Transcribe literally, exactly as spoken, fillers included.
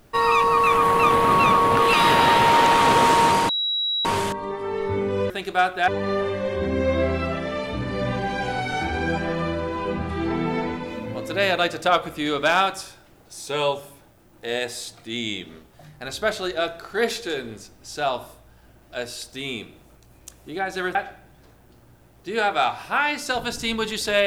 Think about that. Well, today I'd like to talk with you about self-esteem, and especially a Christian's self-esteem. You guys ever, do you have a high self-esteem, would you say?